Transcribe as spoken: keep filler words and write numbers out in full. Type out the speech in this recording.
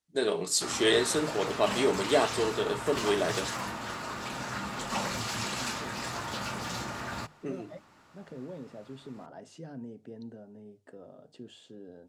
那种学员生活的话，比我们亚洲的氛围来的好。嗯，那可以问一下，就是马来西亚那边的那个，就是